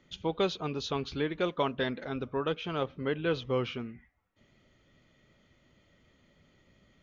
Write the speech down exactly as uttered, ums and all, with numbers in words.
Let's focus on the song's lyrical content and the production of Midler's version.